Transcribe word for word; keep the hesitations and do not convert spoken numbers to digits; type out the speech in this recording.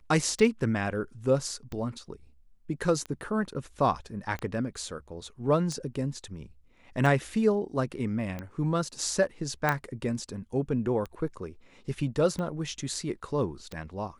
I state the matter thus bluntly, because the current of thought in academic circles runs against me, and I feel like a man who must set his back against an open door quickly if he does not wish to see it closed and locked.